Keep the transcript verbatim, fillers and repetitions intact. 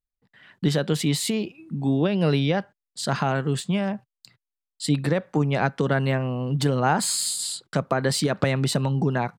di satu sisi gue ngelihat seharusnya si Grab punya aturan yang jelas kepada siapa yang bisa menggunakan